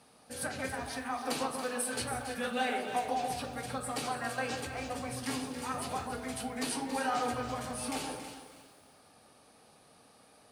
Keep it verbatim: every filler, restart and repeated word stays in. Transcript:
Second option off the bus, but it's a trap to delay. My balls tripping cause I'm running late. Ain't no excuse. I'm about to be twenty-two without a whip or pursuit.